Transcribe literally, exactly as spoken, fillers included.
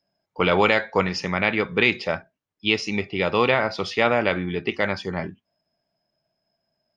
Colabora con el semanario Brecha y es investigadora asociada a la Biblioteca Nacional.